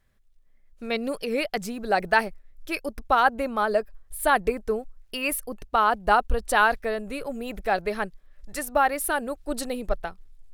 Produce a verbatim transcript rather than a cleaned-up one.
ਮੈਨੂੰ ਇਹ ਅਜੀਬ ਲੱਗਦਾ ਹੈ ਕੀ ਉਤਪਾਦ ਦੇ ਮਾਲਕ ਸਾਡੇ ਤੋਂ ਇਸ ਉਤਪਾਦ ਦਾ ਪ੍ਰਚਾਰ ਕਰਨ ਦੀ ਉਮੀਦ ਕਰਦੇ ਹਨ ਜਿਸ ਬਾਰੇ ਸਾਨੂੰ ਕੁੱਝ ਨਹੀਂ ਪਤਾ।